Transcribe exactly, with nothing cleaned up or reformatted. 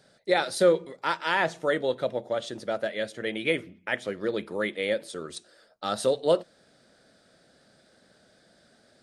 Yeah, so I, I asked Vrabel a couple of questions about that yesterday, and he gave actually really great answers. Uh, so let